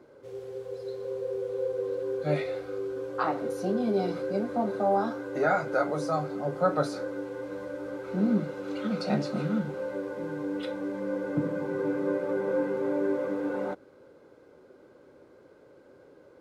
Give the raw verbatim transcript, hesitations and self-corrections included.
Hey. I haven't seen you in your uniform for a while. Yeah, that was uh, on purpose. Hmm, kind of turns me on.